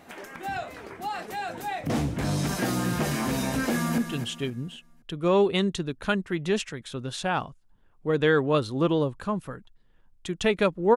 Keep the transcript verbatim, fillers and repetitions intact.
Students to go into the country districts of the South, where there was little of comfort, to take up work